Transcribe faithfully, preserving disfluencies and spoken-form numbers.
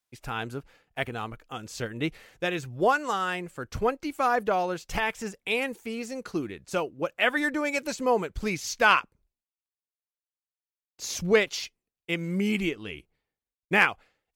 these times of economic uncertainty. That is one line for twenty-five dollars, taxes and fees included. So whatever you're doing at this moment, please stop. Switch immediately. Now,